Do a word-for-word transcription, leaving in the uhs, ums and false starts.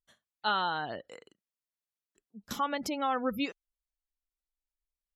uh, commenting on review.